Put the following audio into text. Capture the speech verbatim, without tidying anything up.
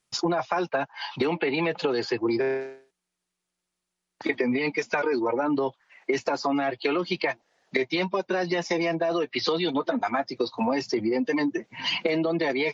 una falta de un perímetro de seguridad que tendrían que estar resguardando esta zona arqueológica. De tiempo atrás ya se habían dado episodios no tan dramáticos como este, evidentemente, en donde había